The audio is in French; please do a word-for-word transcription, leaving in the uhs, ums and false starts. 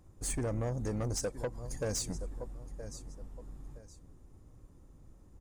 reçut la mort des mains de sa propre création.